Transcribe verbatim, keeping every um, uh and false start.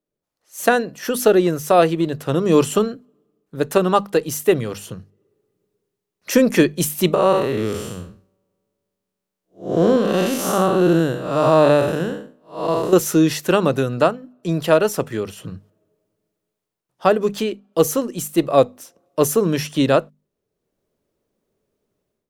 Sen şu sarayın sahibini tanımıyorsun ve tanımak da istemiyorsun. Çünkü istiba... sığıştıramadığından inkara sapıyorsun. Halbuki asıl istibat, asıl müşkilat